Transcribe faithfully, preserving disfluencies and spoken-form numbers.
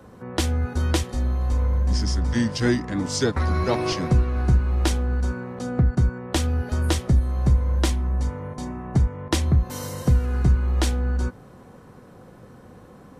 This is a D J Anuset production.